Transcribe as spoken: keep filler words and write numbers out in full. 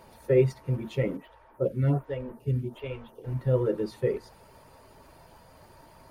faced can be changed, but nothing can be changed until it is faced.